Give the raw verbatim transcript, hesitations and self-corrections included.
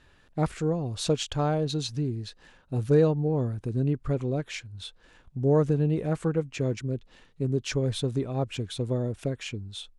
After all, such ties as these avail more than any predilections, more than any effort of judgment in the choice of the objects of our affections.